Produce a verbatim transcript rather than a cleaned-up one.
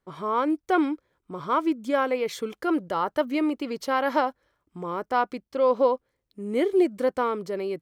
महान्तं महाविद्यालयशुल्कं दातव्यम् इति विचारः मातापित्रोः निर्निद्रतां जनयति।